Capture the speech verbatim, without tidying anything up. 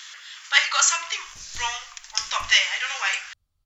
But he got something wrong on top there. I don't know why.